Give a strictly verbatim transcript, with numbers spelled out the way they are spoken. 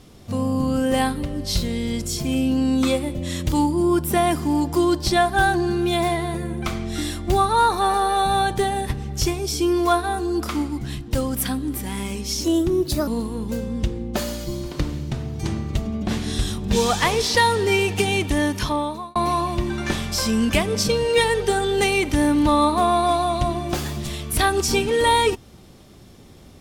不了痴情也不在乎故障面，我的千辛万苦都藏在心中。我爱上你给的痛，心甘情愿等你的梦，藏起来